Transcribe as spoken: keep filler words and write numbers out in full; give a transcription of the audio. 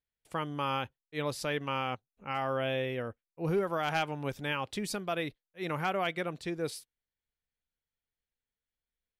from my, you know, let's say my I R A or whoever I have them with now to somebody, you know, how do I get them to this